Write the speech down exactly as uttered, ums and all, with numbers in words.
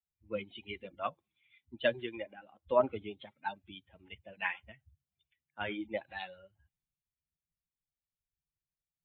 vậy chỉ nghĩ được đó chẳng dừng nè đã là toán của dương chặt đam bị thầm lịch tờ đài đấy hay nè đã